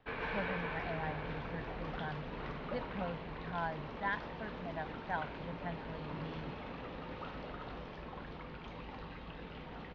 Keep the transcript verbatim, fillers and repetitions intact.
programming or A I research based on zip codes, because that search in and of itself could essentially be